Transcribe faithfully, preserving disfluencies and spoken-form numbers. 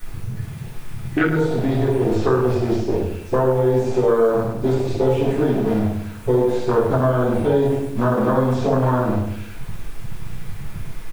Goodness to be here for the services, the fairways, uh, just a special treat when folks uh, come out in faith, learn, learn somewhere, and